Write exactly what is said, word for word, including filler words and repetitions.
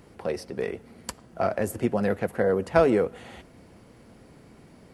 place to be, uh, as the people in the aircraft carrier would tell you.